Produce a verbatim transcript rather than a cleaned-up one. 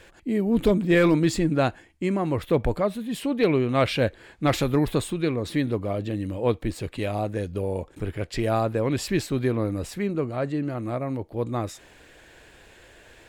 I u tom dijelu mislim da imamo što pokazati. Sudjeluju naše, naša društva sudjeluju na svim događanjima, od Pisokijade do Prkačijade. Oni svi sudjeluju na svim događanjima, naravno kod nas